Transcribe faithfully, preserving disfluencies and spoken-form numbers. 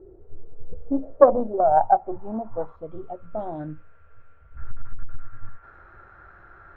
He studied law at the University of Bonn.